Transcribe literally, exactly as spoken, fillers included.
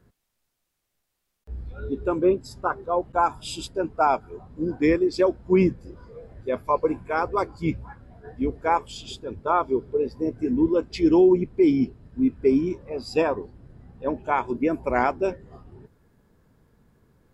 E também destacar o carro sustentável. Um deles é o Kwid, que é fabricado aqui. E o carro sustentável, o presidente Lula tirou o I P I. O I P I é zero. É um carro de entrada